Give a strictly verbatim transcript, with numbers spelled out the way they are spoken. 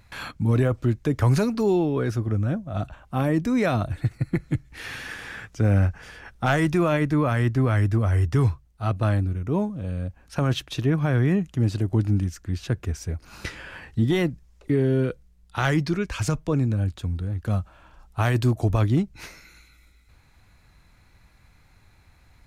머리 아플 때 경상도에서 그러나요? 아, 아이두야. 자, 아이두 아이두 아이두 아이두 아이두 아바의 노래로 에, 삼월 십칠일 화요일 김현철의 골든디스크 시작했어요. 이게 그 아이두를 다섯 번이나 할 정도예요. 그러니까 아이두 고박이